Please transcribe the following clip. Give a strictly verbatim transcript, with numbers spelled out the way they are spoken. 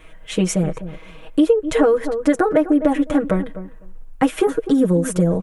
she said. "Eating toast does not make me better-tempered. I feel evil still.